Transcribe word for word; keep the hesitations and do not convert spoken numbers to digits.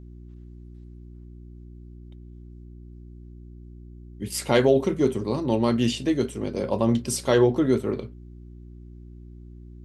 Skywalker götürdü lan. Normal bir işi de götürmedi. Adam gitti Skywalker götürdü.